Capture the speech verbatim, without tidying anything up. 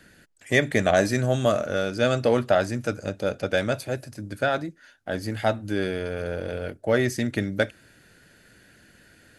يمكن عايزين هم آه، زي ما انت قلت، عايزين تد- ت- تدعيمات في حتة الدفاع دي. عايزين حد آه، كويس، يمكن باك